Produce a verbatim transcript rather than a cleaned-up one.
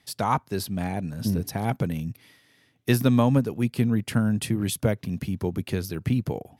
stop this madness mm. that's happening, is the moment that we can return to respecting people because they're people.